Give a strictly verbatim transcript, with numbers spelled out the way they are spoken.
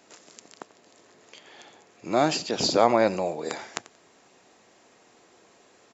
настя самые новые